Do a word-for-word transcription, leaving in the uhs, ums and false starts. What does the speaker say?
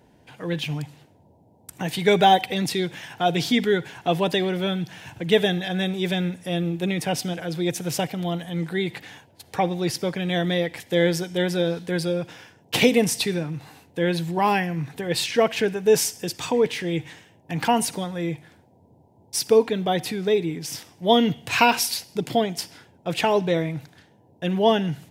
originally. If you go back into uh, the Hebrew of what they would have been given, and then even in the New Testament, as we get to the second one in Greek, probably spoken in Aramaic, there's there's a there's a cadence to them. There is rhyme. There is structure. That this is poetry, and consequently spoken by two ladies. One past the point of childbearing, and one